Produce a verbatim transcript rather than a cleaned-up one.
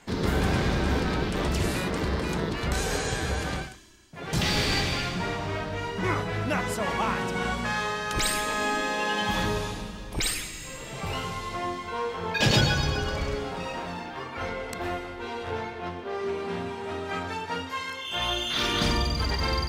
Not so hot!